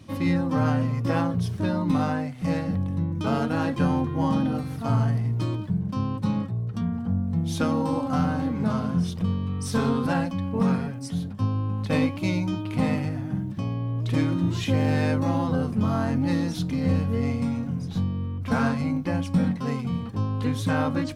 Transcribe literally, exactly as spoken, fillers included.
feel right, doubts fill my head, but I don't wanna fight. So I must select words, taking care to share all of my misgivings, trying desperately to salvage